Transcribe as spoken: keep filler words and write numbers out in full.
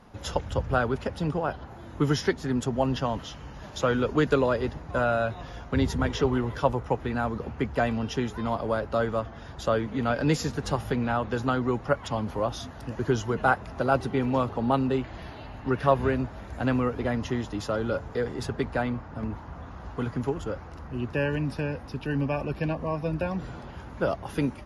Top, top player. We've kept him quiet. We've restricted him to one chance. So look, we're delighted. Uh, we need to make sure we recover properly now. We've got a big game on Tuesday night away at Dover. So, you know, and this is the tough thing now. There's no real prep time for us yeah. because we're back. The lads will be in work on Monday, recovering, and then we're at the game Tuesday. So look, it, it's a big game and we're looking forward to it. Are you daring to, to dream about looking up rather than down? Look, I think